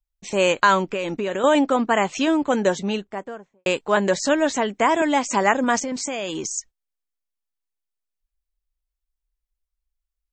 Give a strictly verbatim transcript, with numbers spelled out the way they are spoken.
aunque empeoró en comparación con dos mil catorce, cuando solo saltaron las alarmas en seis.